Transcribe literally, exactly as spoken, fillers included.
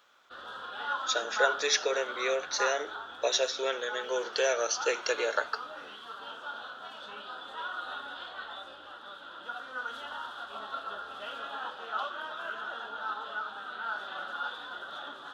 San Frantziskoren bihotzean pasa zuen lehenengo urtea gazte italiarrak.